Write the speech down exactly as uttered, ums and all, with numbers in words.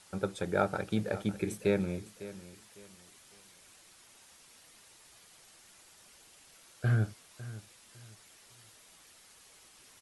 انت بتشجعها فاكيد اكيد كريستيانو يعني.